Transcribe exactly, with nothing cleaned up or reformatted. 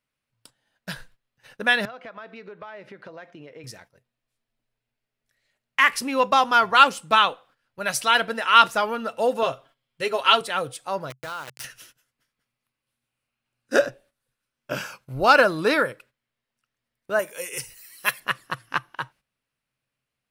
The Man in Hellcat might be a good buy if you're collecting it. Exactly. Ask me about my Roush bout. When I slide up in the ops, I run the over. They go, ouch, ouch. Oh, my God. What a lyric. Like...